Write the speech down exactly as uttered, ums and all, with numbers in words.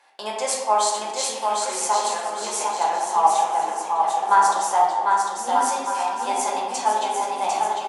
In a discourse to discourse receptor of music that is master said, master said, music is an intelligent thing.